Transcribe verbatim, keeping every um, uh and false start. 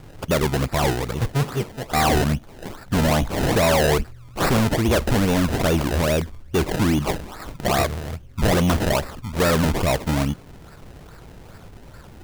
better than a cow would have. Um, you know, so, since we got twenty-one plays ahead this week, uh, better myself, very myself,